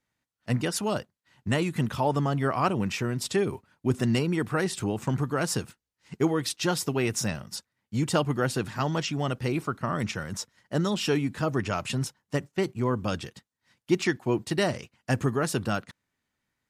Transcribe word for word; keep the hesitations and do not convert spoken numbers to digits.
And guess what? Now you can call them on your auto insurance too with the Name Your Price tool from Progressive. It works just the way it sounds. You tell Progressive how much you want to pay for car insurance, and they'll show you coverage options that fit your budget. Get your quote today at Progressive dot com.